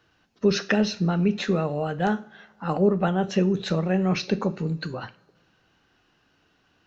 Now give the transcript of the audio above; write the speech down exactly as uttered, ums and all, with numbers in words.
Puskaz mamitsuagoa da agur banatze huts horren osteko puntua.